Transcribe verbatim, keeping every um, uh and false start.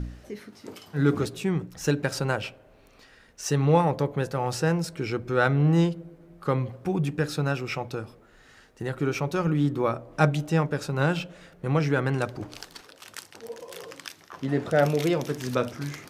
C'est foutu. Le costume, c'est le personnage. C'est moi, en tant que metteur en scène, ce que je peux amener comme peau du personnage au chanteur. C'est-à-dire que le chanteur, lui, il doit habiter un personnage, mais moi, je lui amène la peau. Il est prêt à mourir, en fait, il se bat plus.